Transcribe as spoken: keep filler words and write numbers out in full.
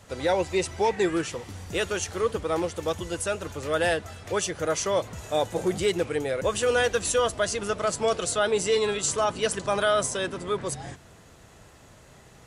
Я вот весь потный вышел, и это очень круто, потому что батутный центр позволяет очень хорошо э, похудеть, например. В общем, на это все. Спасибо за просмотр. С вами Зенин Вячеслав. Если понравился этот выпуск,